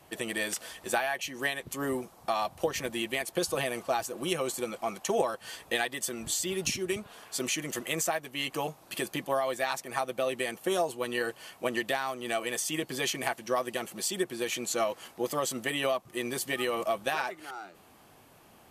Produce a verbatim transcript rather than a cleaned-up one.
I think it is, is I actually ran it through a portion of the advanced pistol handling class that we hosted on the, on the tour, and I did some seated shooting, some shooting from inside the vehicle, because people are always asking how the belly band fails when you're when you're down, you know, in a seated position, have to draw the gun from a seated position. So we'll throw some video up in this video of that. Recognize.